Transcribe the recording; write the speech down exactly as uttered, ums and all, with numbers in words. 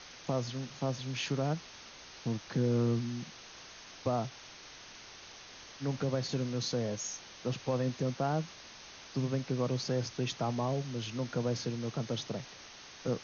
fazes-me fazes-me chorar, porque pá, nunca vai ser o meu C S. Eles podem tentar, tudo bem que agora o C S dois está mal, mas nunca vai ser o meu Counter-Strike.